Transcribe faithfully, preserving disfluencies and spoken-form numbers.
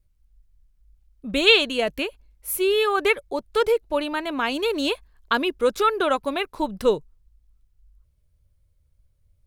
বে এরিয়াতে সিইওদের অত্যধিক পরিমাণে মাইনে নিয়ে আমি প্রচণ্ড রকমের ক্ষুব্ধ।